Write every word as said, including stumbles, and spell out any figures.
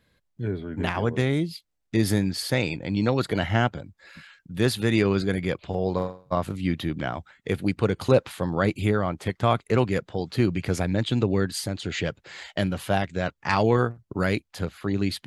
nowadays is insane. And you know what's going to happen? This video is going to get pulled off of YouTube now. If we put a clip from right here on TikTok, it'll get pulled too, because I mentioned the word censorship and the fact that our right to freely speak